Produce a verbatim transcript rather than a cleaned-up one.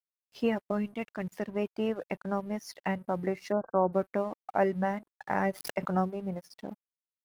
He appointed conservative economist and publisher Roberto Aleman as economy minister.